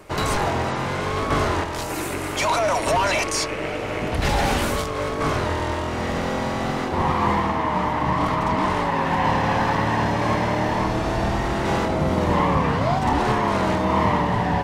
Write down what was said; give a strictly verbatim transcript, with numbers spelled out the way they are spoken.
You gotta want it.